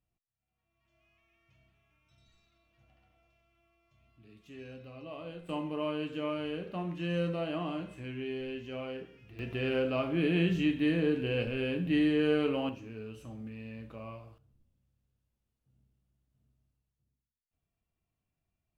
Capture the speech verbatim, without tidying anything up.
Leche dalai tsambrai jai tamje layan tsuri jai dede lavi jide le di lonje somika